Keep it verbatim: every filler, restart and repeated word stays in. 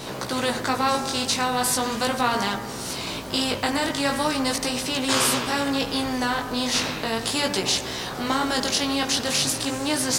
których kawałki ciała są wyrwane. I energia wojny w tej chwili jest zupełnie inna niż e, kiedyś. Mamy do czynienia przede wszystkim nie ze